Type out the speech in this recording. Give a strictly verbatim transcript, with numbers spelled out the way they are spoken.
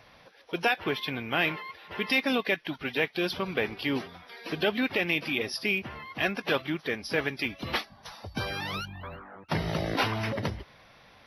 With that question in mind, we take a look at two projectors from BenQ, the W ten eighty S T and the W ten seventy.